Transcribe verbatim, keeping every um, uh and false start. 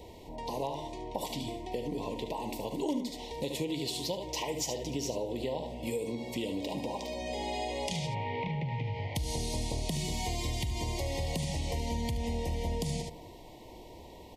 Aber auch die werden wir heute beantworten. Und natürlich ist unser Teilzeitdinosaurier Jürgen wieder mit an Bord.